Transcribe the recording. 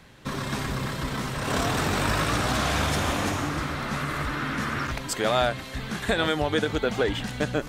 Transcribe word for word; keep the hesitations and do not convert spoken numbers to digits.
Skvělé, jenom mi mohl být trochu teplejší.